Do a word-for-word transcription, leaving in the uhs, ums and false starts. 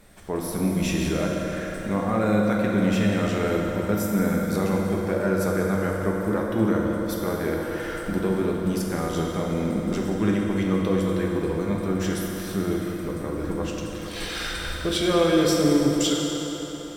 W Polsce mówi się źle, no ale takie doniesienia, że obecny zarząd P P L zawiadamia prokuraturę w sprawie budowy lotniska, że tam, że w ogóle nie powinno dojść do tej budowy, no to już jest naprawdę chyba szczyt. Znaczy ja jestem przy...